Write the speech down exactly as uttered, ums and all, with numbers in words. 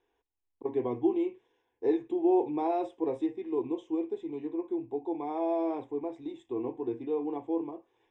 Porque Bad Bunny, él tuvo más, por así decirlo, no suerte, sino yo creo que un poco más, fue más listo, ¿no? Por decirlo de alguna forma,